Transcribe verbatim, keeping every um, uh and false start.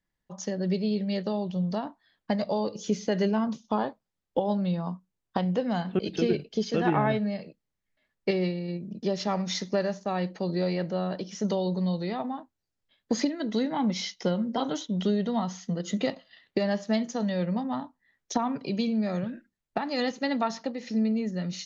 altı ya da biri yirmi yedi olduğunda hani o hissedilen fark olmuyor. Hani değil mi? Tabii tabii. İki kişi de Tabii yani. aynı e, yaşanmışlıklara sahip oluyor ya da ikisi dolgun oluyor ama bu filmi duymamıştım. Daha doğrusu duydum aslında. Çünkü yönetmeni tanıyorum ama tam bilmiyorum. Ben yönetmenin başka bir filmini izlemiştim.